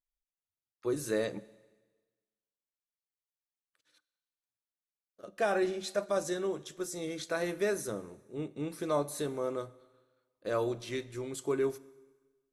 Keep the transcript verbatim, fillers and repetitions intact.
Pois é. Cara, a gente tá fazendo, tipo assim, a gente tá revezando. Um, um final de semana é o dia de um escolher o